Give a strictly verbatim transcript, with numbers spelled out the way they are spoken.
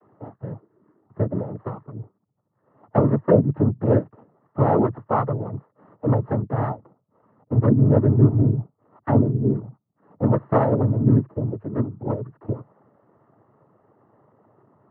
And the same took place when I was fatherless and my son died. And when you never knew me, I was you. And the fire when the news came that your little boy was killed.